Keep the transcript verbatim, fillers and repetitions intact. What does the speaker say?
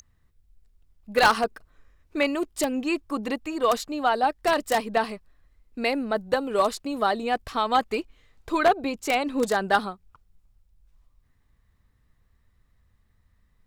ਗ੍ਰਾਹਕ, "ਮੈਨੂੰ ਚੰਗੀ ਕੁਦਰਤੀ ਰੋਸ਼ਨੀ ਵਾਲਾ ਘਰ ਚਾਹੀਦਾ ਹੈ, ਮੈਂ ਮੱਧਮ ਰੋਸ਼ਨੀ ਵਾਲੀਆਂ ਥਾਵਾਂ 'ਤੇ ਥੋੜ੍ਹਾ ਬੇਚੈਨ ਹੋ ਜਾਂਦਾ ਹਾਂ।"